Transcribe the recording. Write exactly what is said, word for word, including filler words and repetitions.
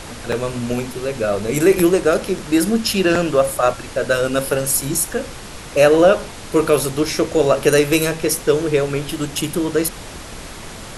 Caramba, muito legal, né? E, le- e o legal é que mesmo tirando a fábrica da Ana Francisca, ela, por causa do chocolate, que daí vem a questão realmente do título da